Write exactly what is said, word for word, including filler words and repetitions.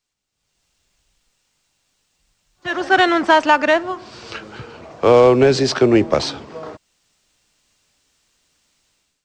Cerut să renunțați la grevă? Uh, ne-a zis că nu-i pasă.